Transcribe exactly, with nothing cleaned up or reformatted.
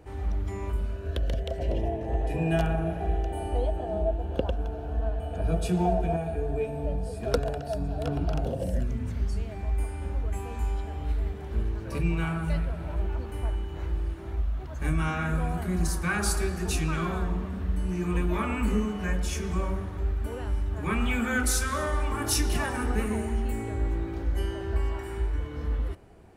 Tonight, I helped you open out your wings, your legs and free. Tonight, am I the greatest bastard that you know? The only one who let you go, the one you hurt so much you cannot bear.